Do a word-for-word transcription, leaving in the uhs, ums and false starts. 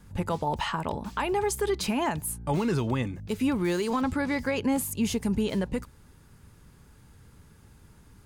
pickleball paddle. I never stood a chance. A win is a win. If you really want to prove your greatness, you should compete in the pickle